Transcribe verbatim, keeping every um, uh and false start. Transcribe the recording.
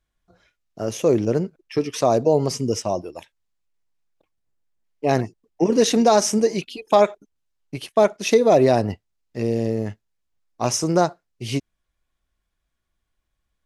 e, soyluların çocuk sahibi olmasını da sağlıyorlar. Yani burada şimdi aslında iki farklı iki farklı şey var yani. E, aslında